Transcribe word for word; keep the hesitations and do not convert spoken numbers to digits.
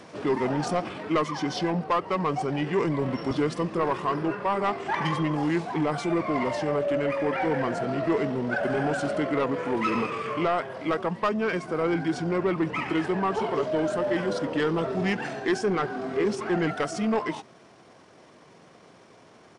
que organiza la asociación Pata Manzanillo, en donde pues ya están trabajando para disminuir la sobrepoblación aquí en el puerto de Manzanillo, en donde tenemos este grave problema. La, la campaña estará del diecinueve al veintitrés de marzo para todos aquellos que quieran acudir. Es en, la, es en el Casino